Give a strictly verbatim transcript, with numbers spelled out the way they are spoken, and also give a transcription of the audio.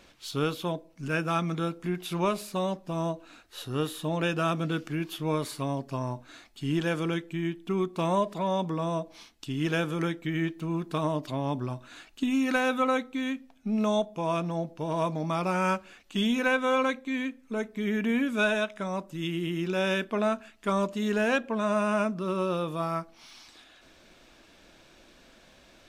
Ce sont les dames de plus de soixante ans, ce sont les dames de plus de soixante ans, qui lèvent le cul tout en tremblant, qui lèvent le cul tout en tremblant, qui lèvent le cul, non pas, non pas, mon marin, qui lève le cul, le cul du verre quand il est plein, quand il est plein de vin.